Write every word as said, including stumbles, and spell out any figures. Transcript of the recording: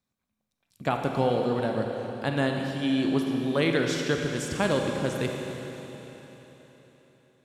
got the gold or whatever. And then he was later stripped of his title because they